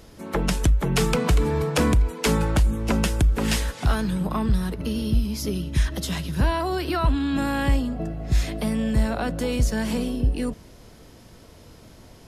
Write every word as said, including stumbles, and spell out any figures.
I know I'm not easy, I drag you out your mind, and there are days I hate you.